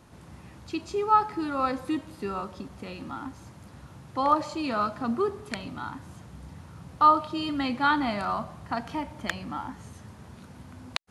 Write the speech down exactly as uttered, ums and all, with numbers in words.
父は黒いスーツを着ています。帽子をかぶっています。大きいメガネをかけています。